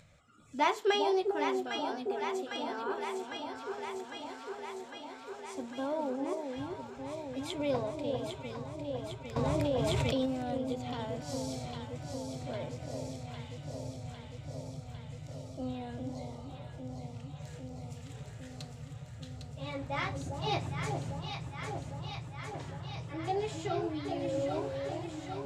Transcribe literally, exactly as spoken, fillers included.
That's my unicorn. That's my unicorn. That's my unicorn. That's my unicorn. That's my unicorn. It's a bow. It's real, okay? It's real, okay? It's real, okay? It's real. And it has words. And and that's it. That's it. That's it. I'm gonna show you.